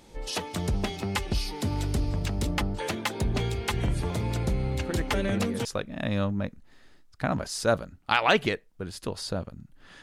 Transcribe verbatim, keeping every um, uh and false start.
It's like, eh, you know, make, it's kind of a seven. I like it, but it's still a seven.